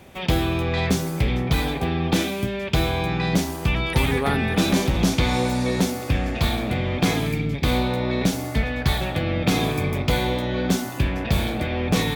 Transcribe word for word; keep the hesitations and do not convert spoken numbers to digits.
Urbando.